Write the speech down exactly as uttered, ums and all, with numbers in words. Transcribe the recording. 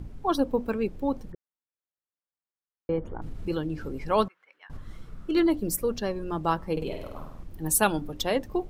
možda po prvi put bilo njihovih roditelja ili u nekim slučajevima baka i djedova. Na samom početku